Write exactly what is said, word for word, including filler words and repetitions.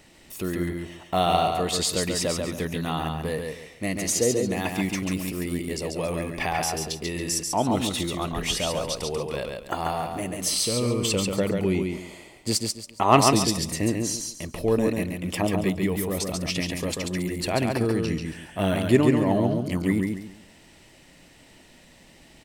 through uh, verses thirty-seven through thirty-nine. But man, to say that Matthew twenty-three is a woe passage is almost to undersell it just a little bit. Uh, man, it's so, so incredibly, just, just honestly, just intense, important, and, and kind of a big deal for us to understand and for us to read. And so I'd encourage you, uh, get on your own and read